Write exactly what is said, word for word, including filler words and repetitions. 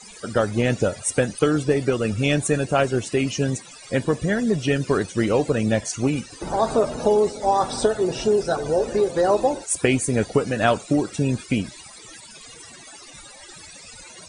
Garganta spent Thursday building hand sanitizer stations and preparing the gym for its reopening next week. Also close off certain machines that won't be available. Spacing equipment out fourteen feet.